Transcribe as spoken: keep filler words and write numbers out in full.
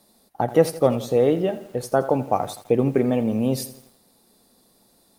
Aquest consell està compost per un primer ministre